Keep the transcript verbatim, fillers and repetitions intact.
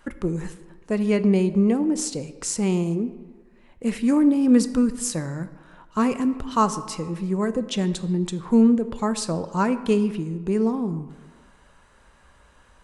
Booth that he had made no mistake, saying, "If your name is Booth, sir, I am positive you are the gentleman to whom the parcel I gave you belong."